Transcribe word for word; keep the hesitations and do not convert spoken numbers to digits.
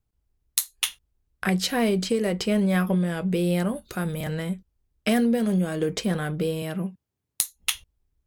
Achai tye latin nyako me abiro pa mine. En bene onywalo tyene abiro.